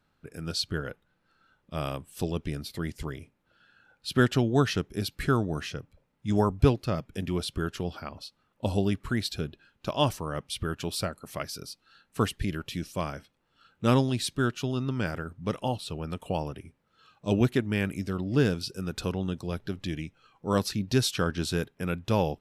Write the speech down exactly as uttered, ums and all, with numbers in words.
in the Spirit. Uh, Philippians three three. Spiritual worship is pure worship. You are built up into a spiritual house, a holy priesthood, to offer up spiritual sacrifices. First Peter two five. Not only spiritual in the matter, but also in the quality. A wicked man either lives in the total neglect of duty, or else he discharges it in a dull,